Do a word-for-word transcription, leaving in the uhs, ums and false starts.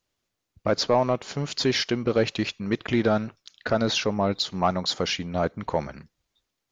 Bei zweihundertfünfzig stimmberechtigten Mitgliedern kann es schon mal zu Meinungsverschiedenheiten kommen.